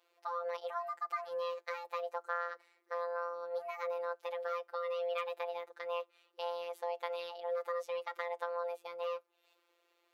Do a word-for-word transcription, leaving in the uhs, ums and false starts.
と、まあ、いろんな方にね、会えたりとか、あのー、みんながね、乗ってるバイクをね、見られたりだとかね、えー、そういったね、いろんな楽しみ方あると思うんですよね。